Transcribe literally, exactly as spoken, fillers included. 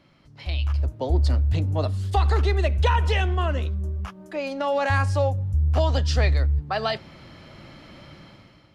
Pink. The bullets are pink, motherfucker! Give me the goddamn money! Okay, you know what, asshole? Pull the trigger. My life